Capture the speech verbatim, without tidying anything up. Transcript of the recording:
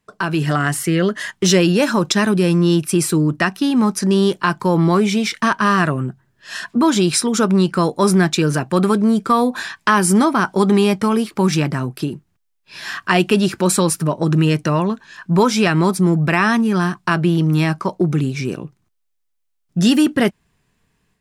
a vyhlásil, že jeho čarodejníci sú takí mocní ako Mojžiš a Áron. Božích služobníkov označil za podvodníkov a znova odmietol ich požiadavky. Aj keď ich posolstvo odmietol, Božia moc mu bránila, aby im nejako ublížil. Divy pred